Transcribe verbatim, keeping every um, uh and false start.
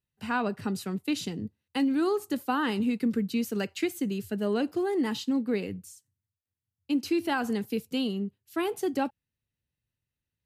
Power comes from fission, and rules define who can produce electricity for the local and national grids. In two thousand fifteen, France adopted